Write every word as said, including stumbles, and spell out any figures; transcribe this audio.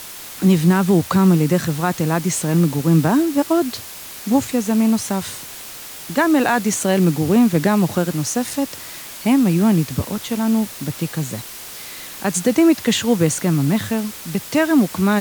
נבנה והוקם על ידי חברת אלעד ישראל מגורים בה, ועוד גוף יזמי נוסף. גם אלעד ישראל מגורים וגם מוכרת נוספת, הם היו הנתבעות שלנו בתיק הזה. הצדדים התקשרו בהסכם המחר, בטרם הוקמה